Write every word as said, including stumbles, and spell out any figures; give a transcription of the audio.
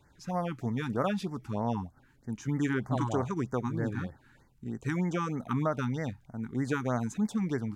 상황을 보면 열한 시부터 준비를 본격적으로 어머. 하고 있다고 합니다. 네네. 이 대웅전 앞마당에 한 의자가 한 삼천 개 정도